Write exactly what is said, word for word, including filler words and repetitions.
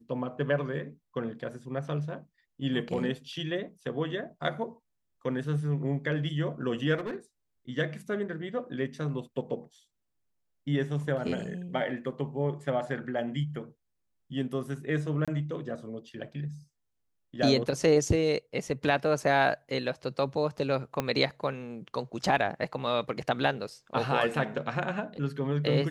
tomate verde con el que haces una salsa y le okay. pones chile, cebolla, ajo, con eso haces un caldillo, lo hierves y ya que está bien hervido, le echas los totopos. Y eso se okay. van a, va, el totopo se va a hacer blandito. Y entonces eso blandito ya son los chilaquiles. Ya y los... entonces ese, ese plato, o sea, eh, los totopos te los comerías con, con cuchara, es como porque están blandos. Ajá, con... exacto. Ajá, ajá, los comes con es,